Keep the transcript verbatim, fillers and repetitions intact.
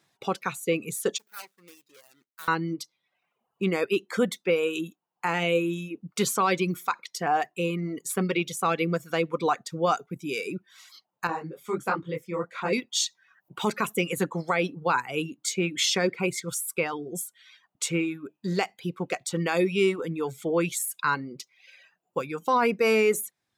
podcasting is such a powerful medium, and, you know, it could be a deciding factor in somebody deciding whether they would like to work with you. Um, for example, if you're a coach, podcasting is a great way to showcase your skills, to let people get to know you and your voice and what your vibe is.